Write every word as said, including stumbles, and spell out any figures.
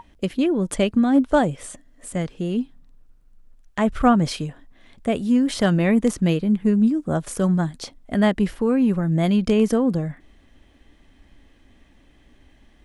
"If you will take my advice," said he, "I promise you that you shall marry this maiden whom you love so much, and that before you are many days older."